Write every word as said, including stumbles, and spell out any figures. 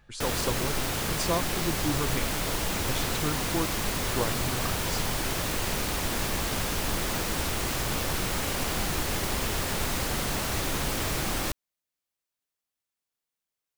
herself somewhat and softly withdrew her hand as she turned towards me, drying her eyes.